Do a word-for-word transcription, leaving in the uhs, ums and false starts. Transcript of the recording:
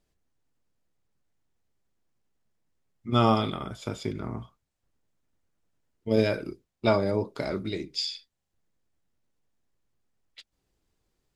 No, no, esa sí no. Voy a, la voy a buscar, Bleach.